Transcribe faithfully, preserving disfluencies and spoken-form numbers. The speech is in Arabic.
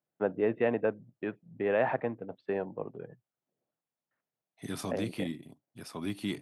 ماديات يعني، ده بي بيريّحك أنت نفسيًا برضه يعني. يا أيًا كان. صديقي يا صديقي